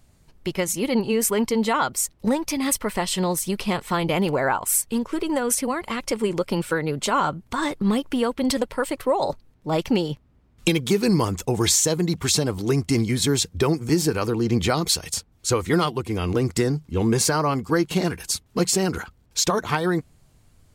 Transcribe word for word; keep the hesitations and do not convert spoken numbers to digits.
Because you didn't use LinkedIn Jobs. LinkedIn has professionals you can't find anywhere else, including those who aren't actively looking for a new job, but might be open to the perfect role, like me. In a given month, over seventy percent of LinkedIn users don't visit other leading job sites. So if you're not looking on LinkedIn, you'll miss out on great candidates, like Sandra. Start hiring.